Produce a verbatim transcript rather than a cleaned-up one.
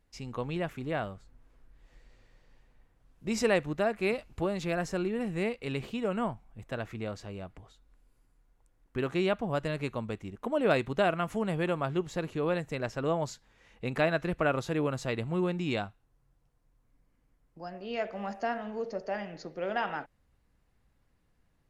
cinco mil afiliados. Dice la diputada que pueden llegar a ser libres de elegir o no estar afiliados a IAPOS. Pero ¿qué IAPOS va a tener que competir? ¿Cómo le va, diputada? Hernán Funes, Vero Maslup, Sergio Berenstein. La saludamos en Cadena tres para Rosario y Buenos Aires. Muy buen día. Buen día, ¿cómo están? Un gusto estar en su programa.